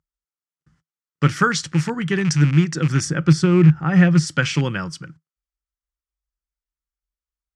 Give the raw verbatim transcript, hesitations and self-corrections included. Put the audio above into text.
But first, before we get into the meat of this episode, I have a special announcement.